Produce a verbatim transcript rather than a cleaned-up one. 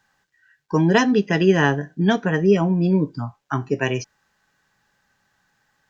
Con gran vitalidad, no perdía un minuto, aunque parecía